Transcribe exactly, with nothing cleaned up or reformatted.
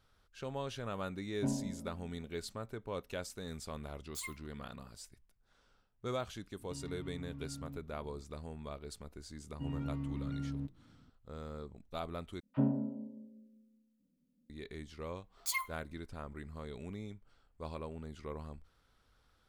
شما شنونده سیزدهمین قسمت پادکست انسان در جستجوی معنا هستید. ببخشید که فاصله بین قسمت دوازدهم و قسمت سیزدهم انقدر طولانی شد. قبلا توی یه اجرا درگیر تمرین های اونیم و حالا اون اجرا رو هم